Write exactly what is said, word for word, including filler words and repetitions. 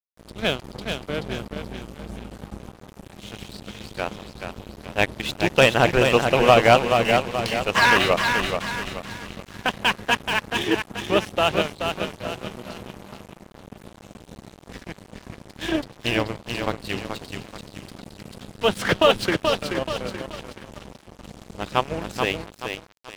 Wiem, wiem, wiem, wiem, wiem, wiem. Że wszystko się zgadza, zgadza, zgadza. Jakbyś tutaj nagle został lagan, lagan, lagan, to strzeliła, strzeliła, strzeliła. Postawiam, postawiam, postawiam. Nie miałbym, nie miałbym gdzie uwagi. Podskoczył, podskoczył. Na hamulce i...